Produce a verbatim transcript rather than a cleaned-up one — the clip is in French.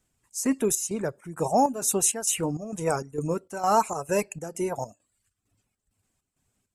C'est aussi la plus grande association mondiale de motards avec d'adhérents.